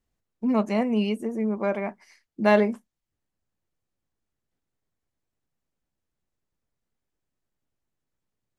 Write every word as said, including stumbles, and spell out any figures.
No tienes ni viste si me verga. Dale.